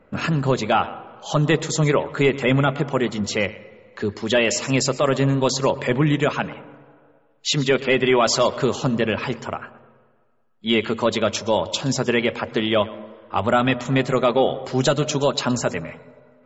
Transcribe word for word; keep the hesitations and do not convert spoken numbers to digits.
한 거지가 헌데투성이로 그의 대문 앞에 버려진 채 그 부자의 상에서 떨어지는 것으로 배불리려 하네. 심지어 개들이 와서 그 헌데를 핥더라. 이에 그 거지가 죽어 천사들에게 받들려 아브라함의 품에 들어가고 부자도 죽어 장사되매